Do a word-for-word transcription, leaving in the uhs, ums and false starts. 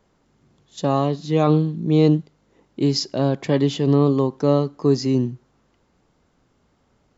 Jajangmyeon is a traditional local cuisine.